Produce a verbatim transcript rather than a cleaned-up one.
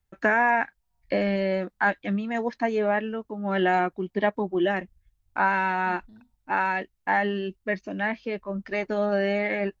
acá eh, a, a mí me gusta llevarlo como a la cultura popular, a, Ujú. a- al personaje concreto de